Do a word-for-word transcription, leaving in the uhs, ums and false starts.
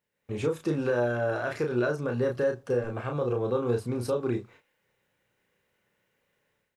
شفت ال- اخر الازمه اللي هي بتاعت محمد رمضان وياسمين صبري.